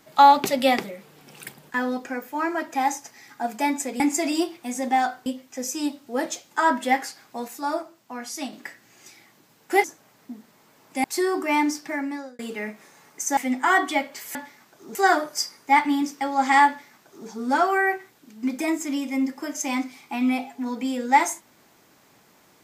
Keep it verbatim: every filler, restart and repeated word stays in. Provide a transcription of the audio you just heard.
all together. I will perform a test of density. Density is about to see which objects will float or sink. Quiz two grams per milliliter. So if an object floats, that means it will have lower density than the quicksand and it will be less